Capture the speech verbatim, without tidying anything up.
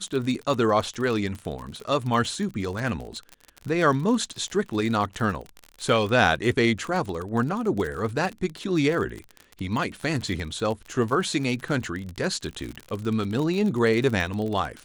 of the other Australian forms of marsupial animals, they are most strictly nocturnal, so that if a traveler were not aware of that peculiarity, he might fancy himself traversing a country destitute of the mammalian grade of animal life.